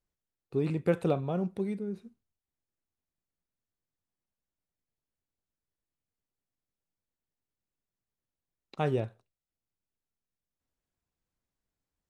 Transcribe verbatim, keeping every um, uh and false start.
¿Podéis limpiarte las manos un poquito de eso? Ah, ya.